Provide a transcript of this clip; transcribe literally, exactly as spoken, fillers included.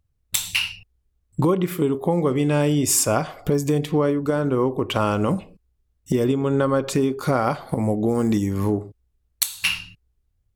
Godfrey Lukongwa Binaisa, Pulezidenti wa Uganda owokutaano, yali munnamateeka omugundiivu.